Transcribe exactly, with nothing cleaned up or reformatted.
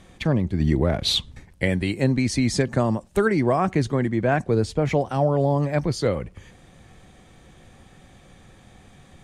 turning to the U S And the N B C sitcom thirty Rock is going to be back with a special hour-long episode.